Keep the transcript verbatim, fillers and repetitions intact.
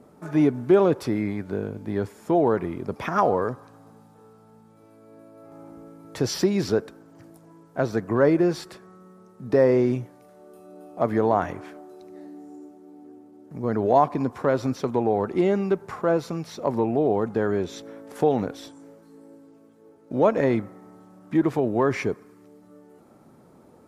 the ability, the, the authority, the power to seize it as the greatest day of your life. I'm going to walk in the presence of the Lord. In the presence of the Lord, there is fullness. What a beautiful worship